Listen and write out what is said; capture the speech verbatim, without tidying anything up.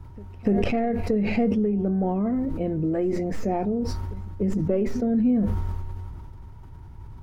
The character Hedley Lamarr in Blazing Saddles is based on him.